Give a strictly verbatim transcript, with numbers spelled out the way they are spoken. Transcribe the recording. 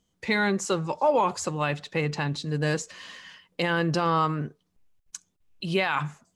parents of all walks of life to pay attention to this. And um, yeah,